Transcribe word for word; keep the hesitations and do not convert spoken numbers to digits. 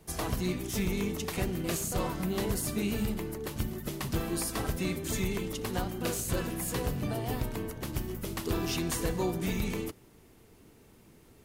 A ty přijď ke mně s ohněm svým, Duchu Svatý, přijď naplň srdce mé, toužím s tebou být.